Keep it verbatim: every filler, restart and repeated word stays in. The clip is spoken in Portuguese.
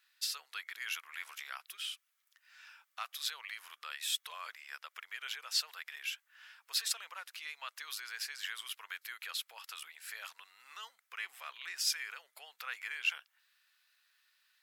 são da igreja no livro de Atos. Atos é o livro da história da primeira geração da igreja. Você está lembrado que em Mateus dezesseis Jesus prometeu que as portas do inferno não prevalecerão contra a igreja?